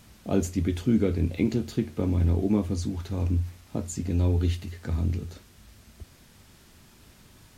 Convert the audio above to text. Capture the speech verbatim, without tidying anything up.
Als die Betrüger den Enkeltrick bei meiner Oma versucht haben, hat sie genau richtig gehandelt.